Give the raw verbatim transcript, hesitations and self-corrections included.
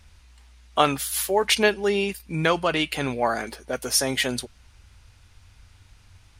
Unfortunately, nobody can warrant that the sanctions